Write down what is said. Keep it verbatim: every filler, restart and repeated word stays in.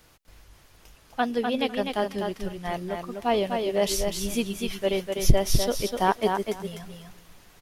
Quando viene cantato il ritornello compaiono diversi visi di differente sesso, età ed etnia.